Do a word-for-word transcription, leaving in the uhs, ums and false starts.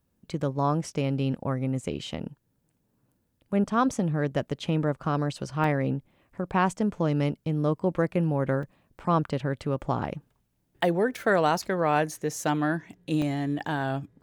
to the long-standing organization. When Thompson heard that the Chamber of Commerce was hiring, her past employment in local brick and mortar prompted her to apply. I worked for Alaska Rods this summer in uh,